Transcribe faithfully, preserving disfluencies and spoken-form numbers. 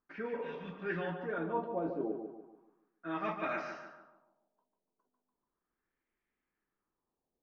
Pio a représenté un autre oiseau, un rapace.